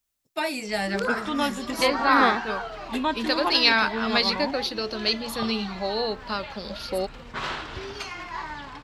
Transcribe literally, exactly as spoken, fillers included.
país já, já foi. Tudo nós Exato. Então, assim, a, uma dica que eu te dou também, pensando em roupa, conforto,